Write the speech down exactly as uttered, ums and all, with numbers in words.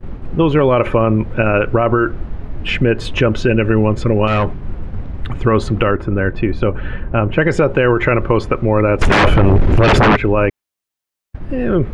those are a lot of fun. Uh, Robert Schmitz jumps in every once in a while, throws some darts in there too. So um, check us out there. We're trying to post up more of that stuff and let us know what you like. Yeah,